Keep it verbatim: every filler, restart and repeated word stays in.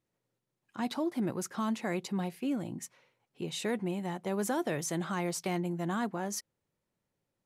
I told him it was contrary to my feelings. He assured me that there was others in higher standing than I was